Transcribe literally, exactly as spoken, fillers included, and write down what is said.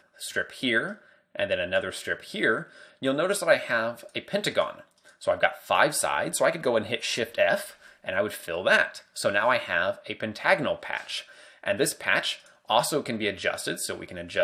strip here, and then another strip here, you'll notice that I have a pentagon. So I've got five sides, so I could go and hit Shift F, and I would fill that. So now I have a pentagonal patch. And this patch also can be adjusted, so we can adjust